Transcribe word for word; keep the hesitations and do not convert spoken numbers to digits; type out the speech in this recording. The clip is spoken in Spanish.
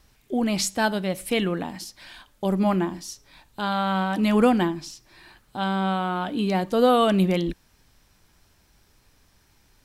un estado de células, hormonas, uh, neuronas uh, y a todo nivel.